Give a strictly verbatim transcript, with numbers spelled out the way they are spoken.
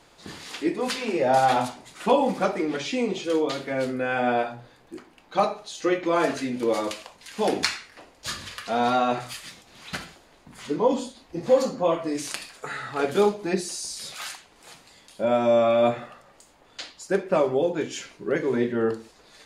It will be a foam cutting machine, so I can uh, cut straight lines into a foam. Uh, the most important part is I built this uh, step-down voltage regulator